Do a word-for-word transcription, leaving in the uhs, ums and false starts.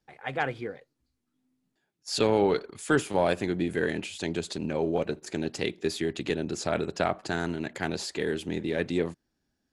I, I got to hear it. So first of all, I think it would be very interesting just to know what it's going to take this year to get inside of the top ten. And it kind of scares me, the idea of